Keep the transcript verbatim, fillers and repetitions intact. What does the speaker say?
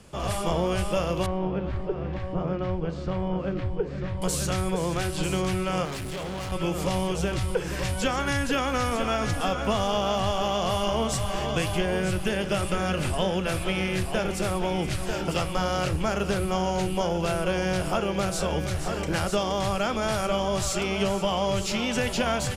أنا وسائل قسم ومجنون أبو فاضل جان جانم عباس بگرد قمر عالمی در زمان قمر مرد نامآور هر مساف ندارم راسی و با چیز کس